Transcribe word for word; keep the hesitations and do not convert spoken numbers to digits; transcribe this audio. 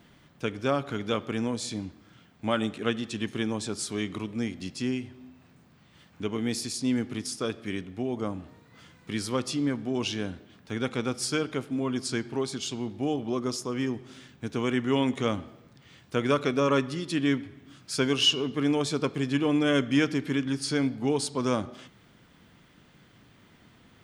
Тогда, когда приносим, маленькие родители приносят своих грудных детей, дабы вместе с ними предстать перед Богом, призвать имя Божье, тогда, когда церковь молится и просит, чтобы Бог благословил этого ребенка, тогда, когда родители соверш... приносят определенные обеты перед лицем Господа,